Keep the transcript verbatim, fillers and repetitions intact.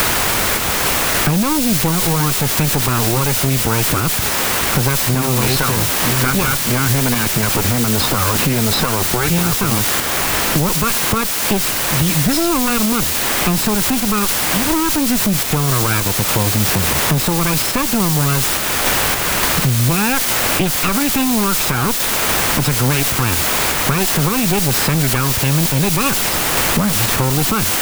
I know you don't want us to think about what if we break up, because that's no way so, to... Not, yeah. not, not him and Acting Up, but him and the seller. He and the seller breaking up. Well, but, but if the, this is a lot of money. And so to think about, what happens if we don't arrive at the closing figure? And so what I said to him was, what if everything works out? It's a great plan, right? Because all you did was send your down payment in advance. Right. Totally fine.